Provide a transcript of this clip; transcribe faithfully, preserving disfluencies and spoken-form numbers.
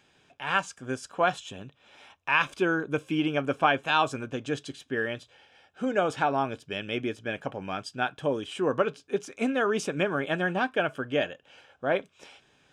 ask this question after the feeding of the five thousand that they just experienced. Who knows how long it's been? Maybe it's been a couple months, not totally sure, but it's it's in their recent memory, and they're not going to forget it, right?